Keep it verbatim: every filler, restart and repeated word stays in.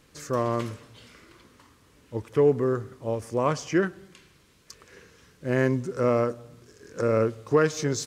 from October of last year. And uh, uh, questions